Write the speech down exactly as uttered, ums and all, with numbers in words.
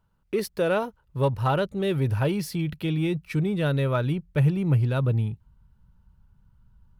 इस तरह वह भारत में विधायी सीट के लिए चुनी जाने वाली पहली महिला बनीं।